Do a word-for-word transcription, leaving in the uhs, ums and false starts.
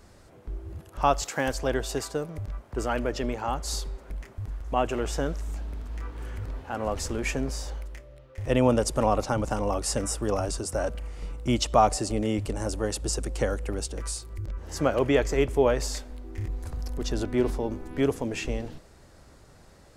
Hotz translator system, designed by Jimmy Hotz. Modular synth, analog solutions. Anyone that's spent a lot of time with analog synths realizes that each box is unique and has very specific characteristics. This is my O B X eight voice, which is a beautiful, beautiful machine.